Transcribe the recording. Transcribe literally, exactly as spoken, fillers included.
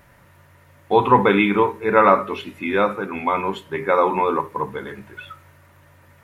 Otro peligro era la toxicidad en humanos de cada uno de los propelentes.